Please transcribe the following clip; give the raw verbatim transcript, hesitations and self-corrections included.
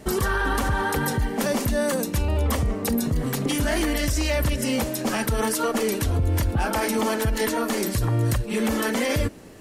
The way you see everything, I could have spoken. I buy you one of the novice. You know my name.